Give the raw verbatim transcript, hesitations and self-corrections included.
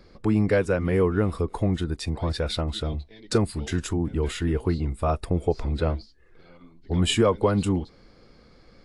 不应该在没有任何控制的情况下上升。政府支出有时也会引发通货膨胀。我们需要关注